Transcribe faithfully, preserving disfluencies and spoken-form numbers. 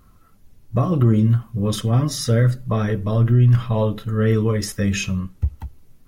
Balgreen was once served by Balgreen Halt railway station.